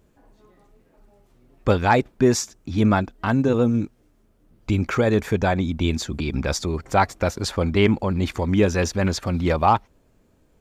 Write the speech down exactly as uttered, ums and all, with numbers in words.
bereit bist, jemand anderem den Credit für deine Ideen zu geben, dass du sagst, das ist von dem und nicht von mir, selbst wenn es von dir war.